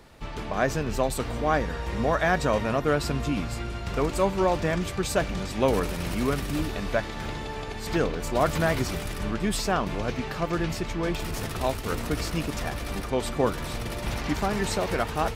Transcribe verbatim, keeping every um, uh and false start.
The Bison is also quieter and more agile than other S M Gs, though its overall damage per second is lower than the U M P and Vector. Still, its large magazine and reduced sound will have you covered in situations that call for a quick sneak attack in close quarters. If you find yourself in a hot